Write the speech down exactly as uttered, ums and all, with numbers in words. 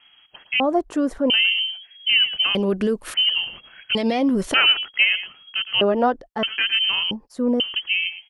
all the truthful men would look for the men who thought they were not soon as